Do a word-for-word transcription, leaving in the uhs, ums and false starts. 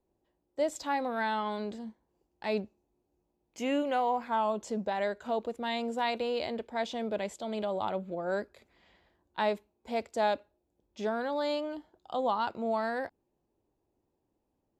This time around, I do know how to better cope with my anxiety and depression, but I still need a lot of work. I've picked up journaling a lot more.